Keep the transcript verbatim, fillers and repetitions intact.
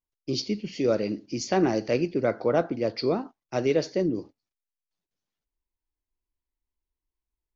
instituzioaren izana eta egitura korapilatsua adierazten du.